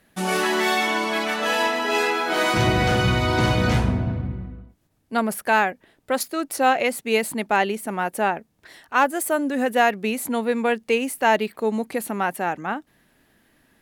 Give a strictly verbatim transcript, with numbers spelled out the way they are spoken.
नमस्कार, प्रस्तुत छ एसबीएस नेपाली समाचार। आज सन् दुई हजार बीस नोभेम्बर तेइस तारिखको मुख्य समाचारमा